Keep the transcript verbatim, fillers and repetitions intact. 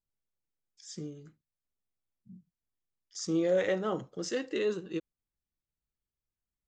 Sim, sim, é, é não, com certeza.